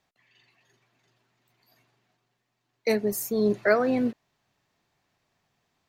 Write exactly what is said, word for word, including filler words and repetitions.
It was seen early in